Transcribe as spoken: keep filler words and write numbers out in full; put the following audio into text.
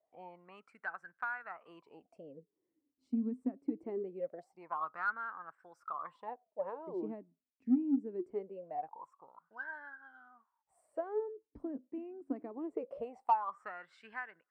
in May two thousand five at age eighteen. She was set to attend the University of Alabama on a full scholarship. Wow. And she had dreams of attending medical school. Wow. Some things, like I want to say case file said she had an